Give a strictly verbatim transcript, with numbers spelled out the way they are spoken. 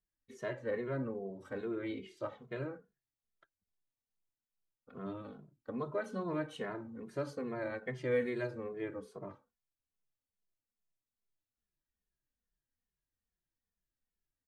ساعتها تقريبا وخلوه يعيش، صح كده؟ آه. طب ما كويس إن هو ما ماتش يا عم، المسلسل ما كانش بقى ليه لازمة من غيره الصراحة.